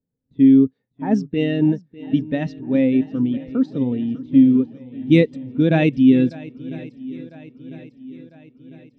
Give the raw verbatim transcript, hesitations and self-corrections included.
to has been the best way for me personally to get good ideas